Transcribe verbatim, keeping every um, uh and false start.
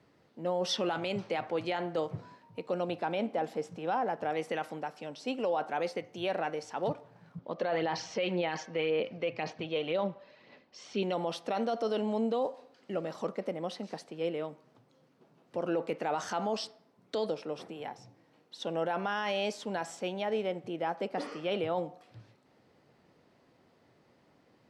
no solamente apoyando económicamente al festival a través de la Fundación Siglo o a través de Tierra de Sabor, otra de las señas de, de Castilla y León, sino mostrando a todo el mundo lo mejor que tenemos en Castilla y León, por lo que trabajamos todos los días. Sonorama es una seña de identidad de Castilla y León.